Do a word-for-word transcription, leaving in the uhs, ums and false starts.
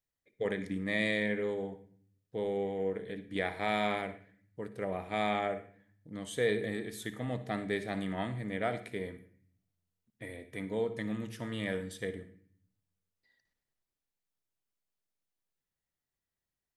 por el dinero, por el viajar, por trabajar. No sé, eh, estoy como tan desanimado en general que eh, tengo, tengo mucho miedo, en serio.